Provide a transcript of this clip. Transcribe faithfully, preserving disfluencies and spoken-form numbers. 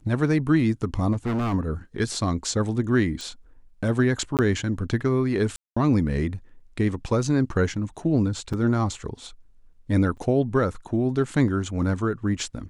Whenever they breathed upon a thermometer, it sunk several degrees. Every expiration, particularly if strongly made, gave a pleasant impression of coolness to their nostrils, and their cold breath cooled their fingers whenever it reached them.